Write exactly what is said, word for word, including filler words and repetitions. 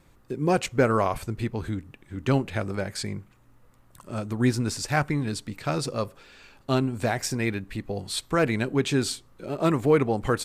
much better off than people who, who don't have the vaccine. Uh, the reason this is happening is because of unvaccinated people spreading it, which is unavoidable in parts